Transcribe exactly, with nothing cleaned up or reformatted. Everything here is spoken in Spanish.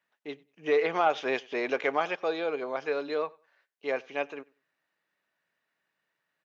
Y de- es más, este, lo que más le jodió, lo que más le dolió, que al final terminó